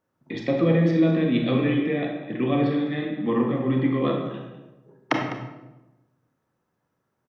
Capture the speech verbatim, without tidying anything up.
Estatuaren zelateari aurre egitea errugabezarenean borroka politiko bat da.